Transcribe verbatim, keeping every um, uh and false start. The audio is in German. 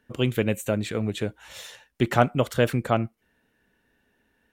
bringt, wenn jetzt da nicht irgendwelche Bekannten noch treffen kann.